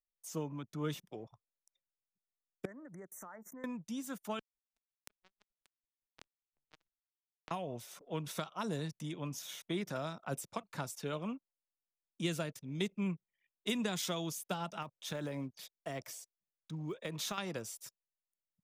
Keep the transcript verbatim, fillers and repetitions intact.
zum Durchbruch. Denn wir zeichnen diese Folge auf und für alle, die uns später als Podcast hören, ihr seid mitten in der Show Startup Challenge X. Du entscheidest.